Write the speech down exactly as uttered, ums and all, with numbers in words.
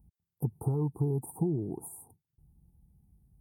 appropriate force.